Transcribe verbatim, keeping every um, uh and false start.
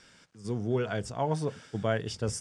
sowohl als auch, wobei ich das